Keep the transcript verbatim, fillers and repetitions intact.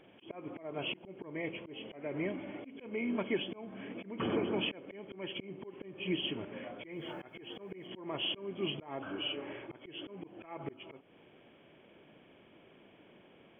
O Estado do Paraná se compromete com esse pagamento e também uma questão que muitas pessoas não se atentam, mas que é importantíssima, que é a questão da informação e dos dados, a questão do tablet.